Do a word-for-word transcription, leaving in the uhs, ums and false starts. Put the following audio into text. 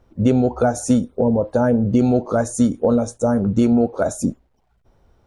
Democracy. One more time. Democracy. One last time. Democracy.